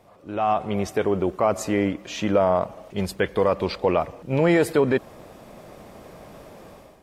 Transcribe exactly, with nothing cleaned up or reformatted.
La Ministerul Educației și la Inspectoratul Școlar. Nu este o decizie